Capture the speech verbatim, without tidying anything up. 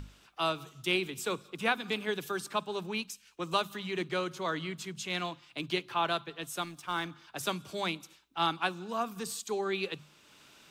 of David. So if you haven't been here the first couple of weeks, would love for you to go to our YouTube channel and get caught up at, at some time, at some point. Um, I love the story